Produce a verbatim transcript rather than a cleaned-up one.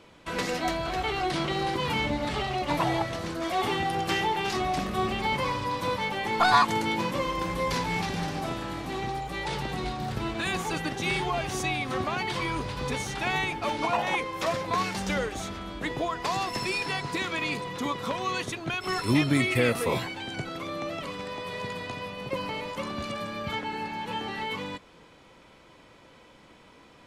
This is the G Y C reminding you to stay away from monsters. Report all themed activity to a coalition member. Do be careful.